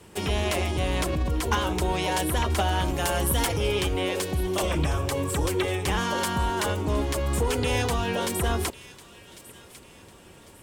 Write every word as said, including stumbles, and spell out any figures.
Yeah, yeah. Ambuya zapanga zaine. Ona mfune nango. Fune wolo msafu.